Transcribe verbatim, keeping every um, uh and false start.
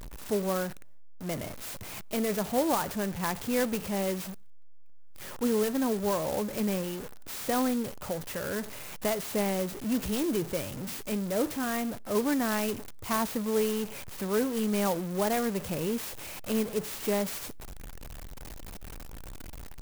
four minutes. And there's a whole lot to unpack here because we live in a world, in a selling culture that says you can do things in no time, overnight, passively, through email, whatever the case. And it's just,